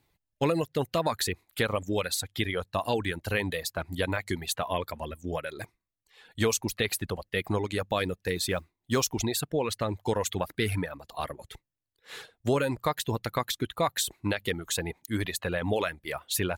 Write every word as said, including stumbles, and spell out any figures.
Olen ottanut tavaksi kerran vuodessa kirjoittaa audion trendeistä ja näkymistä alkavalle vuodelle. Joskus tekstit ovat teknologiapainotteisia, joskus niissä puolestaan korostuvat pehmeämmät arvot. Vuoden kaksituhattakaksikymmentäkaksi näkemykseni yhdistelee molempia, sillä